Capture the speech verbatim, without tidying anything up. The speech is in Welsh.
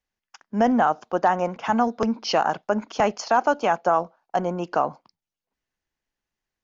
Mynnodd bod angen canolbwyntio ar bynciau traddodiadol yn unigol.